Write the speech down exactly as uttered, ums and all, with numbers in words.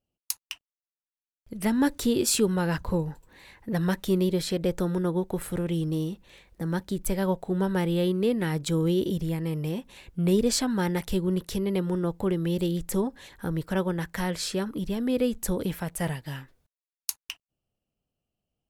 Thamaki ciumaga kũ? Thamaki nĩ irio ciendetwo mũno gũkũ bũrũri-inĩ. Thamaki itegagwo kuma maria-inĩ na njũĩ iria nene. Nĩ irĩ cama na kĩguni kĩnene mũno kũrĩ mĩĩrĩ itũ, amu ikoragwo na calcium iria mĩĩrĩ itũ ĩbataraga.